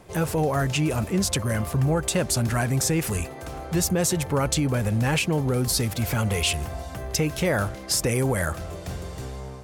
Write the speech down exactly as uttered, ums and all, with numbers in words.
F O R G on Instagram for more tips on driving safely. This message brought to you by the National Road Safety Foundation. Take care, stay aware.